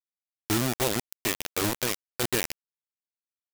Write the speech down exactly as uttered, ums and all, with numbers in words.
如果你写成为这个